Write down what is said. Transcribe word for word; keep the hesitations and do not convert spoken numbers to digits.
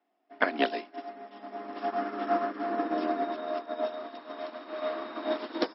annually.